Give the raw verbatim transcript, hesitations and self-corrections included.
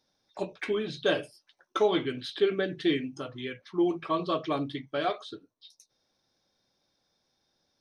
Up to his death, Corrigan still maintained that he had flown transatlantic by accident.